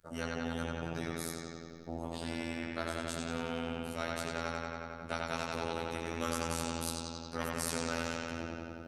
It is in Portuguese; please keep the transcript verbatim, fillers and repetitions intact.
E amanhã, meu Deus, porque a gente não vai tirar da cartola, entendeu? Nós não somos profissionais.